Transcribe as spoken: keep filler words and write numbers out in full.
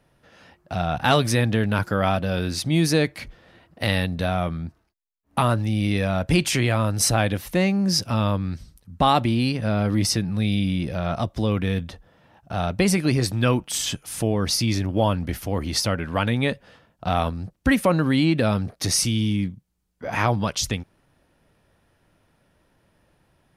uh, Alexander Nakarada's music. And um, on the uh, Patreon side of things, um, Bobby uh, recently uh, uploaded uh, basically his notes for season one before he started running it. Um, pretty fun to read, um, to see how much things